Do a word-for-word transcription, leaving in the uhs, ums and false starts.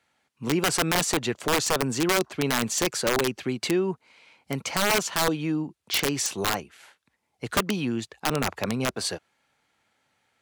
Leave us a message at four seven zero, three nine six, zero eight three two and tell us how you chase life. It could be used on an upcoming episode.